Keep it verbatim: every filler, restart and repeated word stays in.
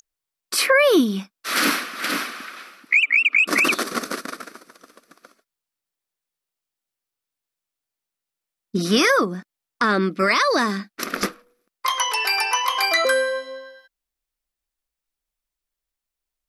Tree. U. Umbrella.